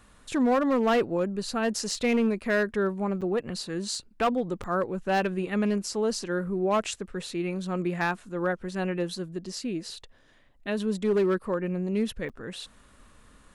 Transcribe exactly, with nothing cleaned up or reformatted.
Mister Mortimer Lightwood, besides sustaining the character of one of the witnesses, doubled the part with that of the eminent solicitor who watched the proceedings on behalf of the representatives of the deceased, as was duly recorded in the newspapers.